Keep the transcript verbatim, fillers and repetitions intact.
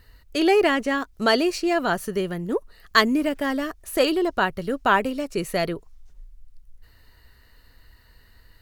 Ilaiyaraaja Malaysia వాసుదేవన్ను అన్ని రకాల శైలుల పాటలు పాడేలా చేశారు.